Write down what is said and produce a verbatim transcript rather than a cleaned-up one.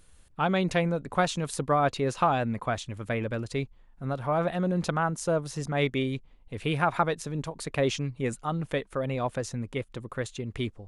I maintain that the question of sobriety is higher than the question of availability, and that however eminent a man's services may be, if he have habits of intoxication, he is unfit for any office in the gift of a Christian people.